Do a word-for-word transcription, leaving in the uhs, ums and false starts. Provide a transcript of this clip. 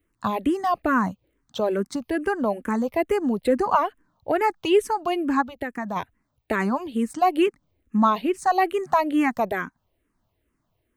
ᱟᱹᱰᱤ ᱱᱟᱯᱟᱭ ! ᱪᱚᱞᱚᱛ ᱪᱤᱛᱟᱹᱨ ᱫᱚ ᱱᱚᱝᱠᱟ ᱞᱮᱠᱟᱛᱮ ᱢᱩᱪᱟᱹᱫᱚᱜᱼᱟ ᱚᱱᱟ ᱛᱤᱥ ᱦᱚᱸ ᱵᱟᱹᱧ ᱵᱷᱟᱹᱵᱤᱛ ᱟᱠᱟᱫᱟ ᱾ ᱛᱟᱭᱚᱢ ᱦᱤᱸᱥ ᱞᱟᱹᱜᱤᱫ ᱢᱟᱹᱦᱤᱨ ᱥᱟᱞᱟᱜᱤᱧ ᱛᱟᱸᱜᱤ ᱟᱠᱟᱫᱟ ᱾